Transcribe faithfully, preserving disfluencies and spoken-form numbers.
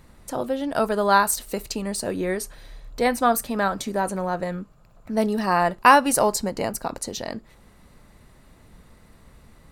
television over the last fifteen or so years. Dance Moms came out in two thousand eleven. And then you had Abby's Ultimate Dance Competition.